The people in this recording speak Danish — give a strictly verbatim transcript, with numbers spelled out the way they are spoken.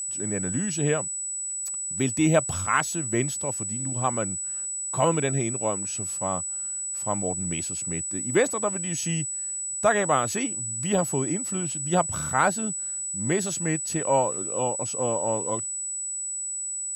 en analyse her. Vil det her presse Venstre, fordi nu har man kommet med den her indrømmelse fra, fra Morten Messerschmidt. I Venstre, der vil de jo sige, der kan jeg bare se, vi har fået indflydelse, vi har presset Messerschmidt til at, at, at, at, at